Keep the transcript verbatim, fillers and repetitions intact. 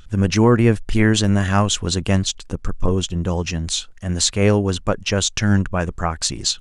The majority of peers in the House was against the proposed indulgence, and the scale was but just turned by the proxies.